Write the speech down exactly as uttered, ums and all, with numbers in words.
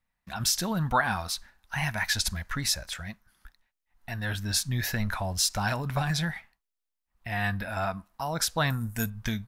I'm still in Browse. I have access to my presets, right? And there's this new thing called Style Advisor. And um, I'll explain the, the